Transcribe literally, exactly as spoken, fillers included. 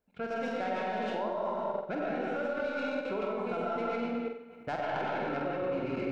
Trusting that he was, when I was chosen something that I could never believe.